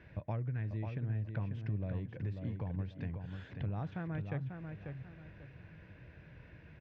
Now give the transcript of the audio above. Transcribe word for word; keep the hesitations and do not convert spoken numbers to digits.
uh, organization when it comes to like this e-commerce thing. So last time I checked